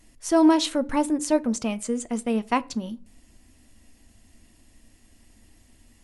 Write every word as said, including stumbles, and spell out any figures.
So much for present circumstances as they affect me.